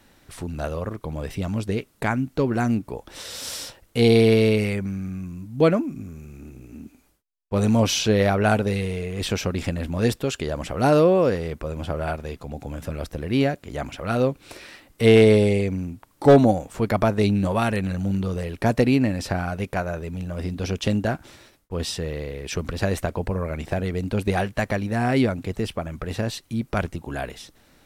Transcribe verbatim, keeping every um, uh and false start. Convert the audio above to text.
fundador, como decíamos, de Canto Blanco. Eh, bueno, podemos eh, hablar de esos orígenes modestos que ya hemos hablado, eh, podemos hablar de cómo comenzó la hostelería, que ya hemos hablado, eh, cómo fue capaz de innovar en el mundo del catering en esa década de mil novecientos ochenta. Pues eh, su empresa destacó por organizar eventos de alta calidad y banquetes para empresas y particulares.